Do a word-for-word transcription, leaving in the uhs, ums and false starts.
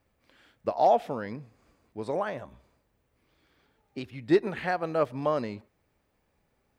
The offering was a lamb. If you didn't have enough money